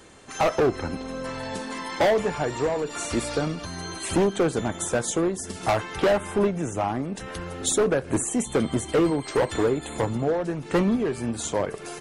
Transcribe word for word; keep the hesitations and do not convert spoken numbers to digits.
are opened. All the hydraulic system, filters and accessories are carefully designed so that the system is able to operate for more than ten years in the soil.